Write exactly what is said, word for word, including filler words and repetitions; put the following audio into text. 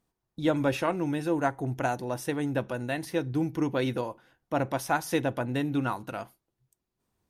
I amb això només haurà comprat la seva independència d'un proveïdor per passar a ser dependent d'un altre.